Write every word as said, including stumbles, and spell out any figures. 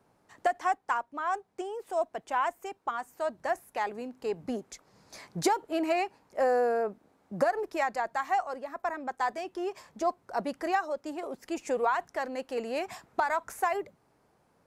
तथा तापमान तीन सौ पचास से पाँच सौ दस केल्विन के बीच। जब इन्हें आ, गर्म किया जाता है, और यहाँ पर हम बता दें कि जो अभिक्रिया होती है उसकी शुरुआत करने के लिए पेरोक्साइड